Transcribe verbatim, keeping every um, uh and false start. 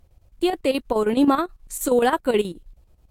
ते पौर्णिमा सोळा कळी।